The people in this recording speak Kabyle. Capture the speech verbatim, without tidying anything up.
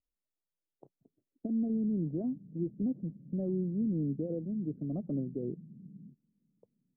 Amayen inga deg snat n tesnawiyin yemgaraden deg temnaḍt n Bgayet.